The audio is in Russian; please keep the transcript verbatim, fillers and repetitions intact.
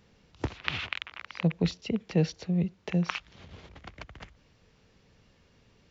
запусти тестовый тест